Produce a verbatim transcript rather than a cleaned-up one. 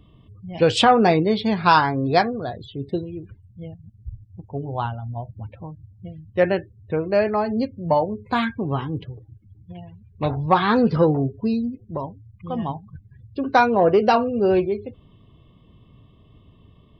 Yeah. Rồi sau này nó sẽ hàn gắn lại sự thương yêu. Yeah. Nó cũng hòa là một mà thôi. Yeah. Cho nên Thượng Đế nói nhất bổn tan vạn thù. Yeah. Mà vạn thù quy nhất bổn. Có yeah. một. Chúng ta ngồi để đông người vậy chứ